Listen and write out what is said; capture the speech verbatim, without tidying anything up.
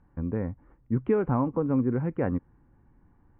근데 육 개월 당원권 정지를 할 게 아니고